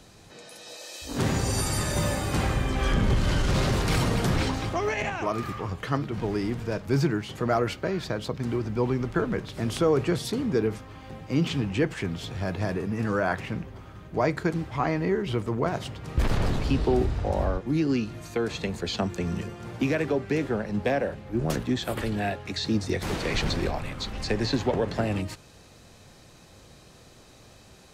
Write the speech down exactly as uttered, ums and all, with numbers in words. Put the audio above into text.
A lot of people have come to believe that visitors from outer space had something to do with the building of the pyramids. And so it just seemed that if ancient Egyptians had had an interaction, why couldn't pioneers of the West? People are really thirsting for something new. You got to go bigger and better. We want to do something that exceeds the expectations of the audience. Say, this is what we're planning.